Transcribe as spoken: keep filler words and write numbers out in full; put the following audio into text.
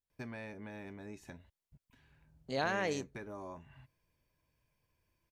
me, me, me dicen. Ya, eh, y... Pero...